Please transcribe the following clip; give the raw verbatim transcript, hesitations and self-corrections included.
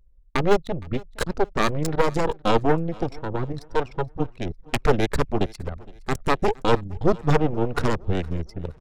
আমি একজন বিখ্যাত তামিল রাজার অবর্ণিত সমাধিস্থল সম্পর্কে একটা লেখা পড়েছিলাম, আর তাতে অদ্ভুতভাবে মন খারাপ হয়ে গিয়েছিল।